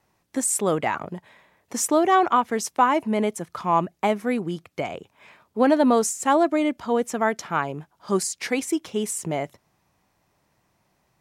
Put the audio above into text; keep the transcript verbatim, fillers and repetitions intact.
The Slowdown. The Slowdown offers five minutes of calm every weekday. One of the most celebrated poets of our time, host Tracy K. Smith,